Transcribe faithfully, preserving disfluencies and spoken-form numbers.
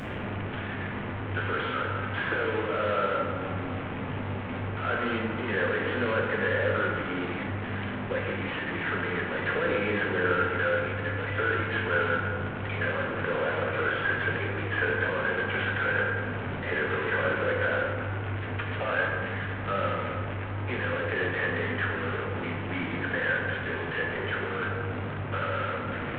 The first one. So, uh, I mean, you know, it's not going to ever be like it used to be for me in my twenties, where, you know, even in my thirties, where, you know, I would go out for six and eight weeks at a time and just kind of hit it really hard like that. But, um, you know, I did a ten-day tour. We, we, the band, did a ten-day tour. Um,